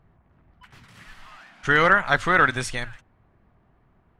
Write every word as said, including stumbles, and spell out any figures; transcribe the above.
Pre-order? I pre-ordered this game.